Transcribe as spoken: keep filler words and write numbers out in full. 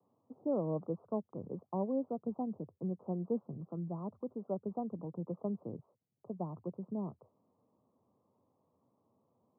The hero of the sculptor is always represented in the transition from that which is representable to the senses to that which is not.